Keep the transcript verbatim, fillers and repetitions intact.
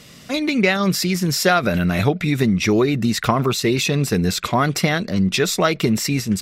Winding down season seven, and I hope you've enjoyed these conversations and this content. And just like in seasons